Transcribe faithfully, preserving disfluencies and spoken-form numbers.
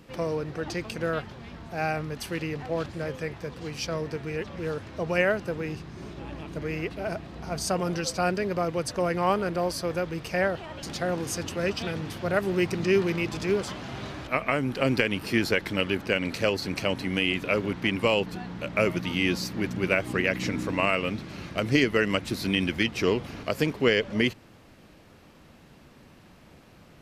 Poe in particular, um, it's really important, I think, that we show that we, we're aware, that we that we uh, have some understanding about what's going on, and also that we care. It's a terrible situation, and whatever we can do, we need to do it. I'm, I'm Danny Cusack and I live down in Kells in County Meath. I would be involved over the years with, with AFRI Action from Ireland. I'm here very much as an individual. I think we're meeting